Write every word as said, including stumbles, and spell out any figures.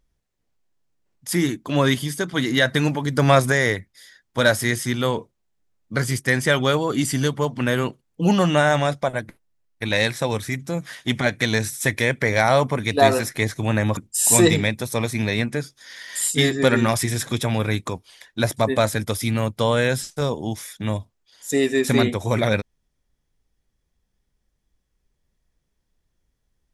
Sí, como dijiste, pues ya tengo un poquito más de, por así decirlo, resistencia al huevo y sí le puedo poner uno nada más para que le dé el saborcito y para que les se quede pegado porque tú dices Claro. que es como una Sí, condimentos, todos los ingredientes. sí, Y, sí, pero no, sí. sí se escucha muy rico. Las Sí, papas, el tocino, todo eso, uff, no, sí, sí, se me sí. antojó la verdad.